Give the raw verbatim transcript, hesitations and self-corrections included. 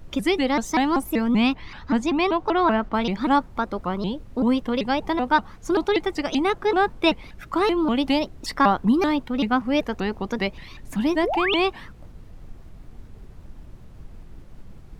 気づいてらっしゃいますよね。初めの頃はやっぱり原っぱとかに多い鳥がいたのが、その鳥たちがいなくなって深い森でしか見ない鳥が増えたということで、それだけね